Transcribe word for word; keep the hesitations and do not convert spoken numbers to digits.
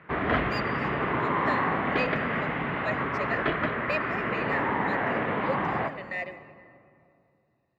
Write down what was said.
దీనికి గుప్త నేతృత్వం వహించగా డెబ్బై వేల మంది ఉద్యోగులున్నారు.